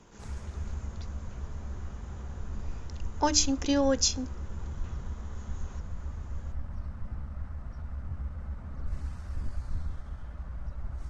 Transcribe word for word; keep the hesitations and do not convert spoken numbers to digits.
Очень при очень.